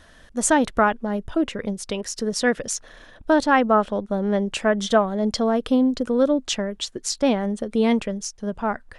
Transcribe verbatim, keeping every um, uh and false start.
The sight brought my poacher instincts to the surface, but I bottled them and trudged on until I came to the little church that stands at the entrance to the park.